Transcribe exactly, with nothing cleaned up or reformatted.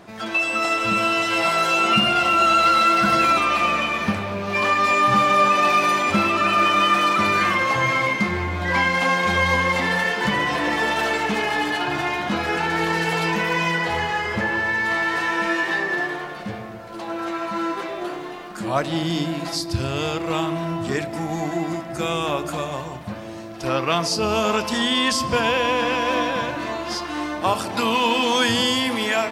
Կարից թռան երկու կակավ, թռան սրտիս պես, ախ դու իմ